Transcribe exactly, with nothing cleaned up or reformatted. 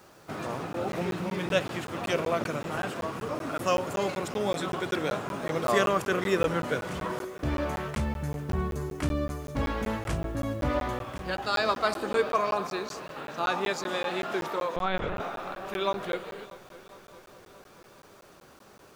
og hún myndi ekki sko gera lakar þarna, en þá, þá var bara að snúa það svolítið betur við. Ég meina þér á eftir að líða mjög betur. Hérna æfa bestu hlaupara landsins. Það er hér sem við hittumst og æfum fyrir langhlaup.